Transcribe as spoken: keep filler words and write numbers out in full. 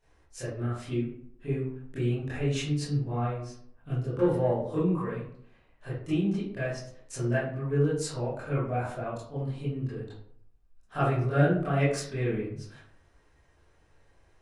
said Matthew, who, being patient and wise, and above all hungry, had deemed it best to let Marilla talk her wrath out unhindered, having learned by experience